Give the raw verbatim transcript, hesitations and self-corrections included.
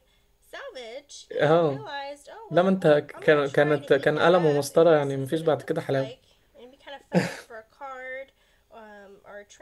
salvage and اه realized oh لا ما well انت I'm gonna كان try to كانت hit كان قلم that ومسطرة يعني since مفيش it بعد كده looks حلاوة. like it'd be kind of fun for a card um or a